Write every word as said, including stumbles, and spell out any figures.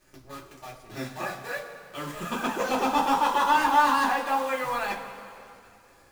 Work if I say what? I don't even want to.